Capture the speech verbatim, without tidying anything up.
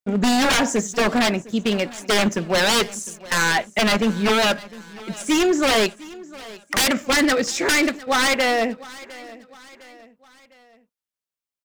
the U S is still kind of keeping its stance of where it's at, and I think Europe, it seems like, I had a friend that was trying to fly to